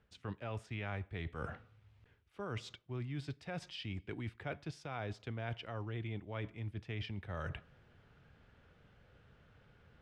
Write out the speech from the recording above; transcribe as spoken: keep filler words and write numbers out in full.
from L C I paper. First, we'll use a test sheet that we've cut to size to match our Radiant White invitation card.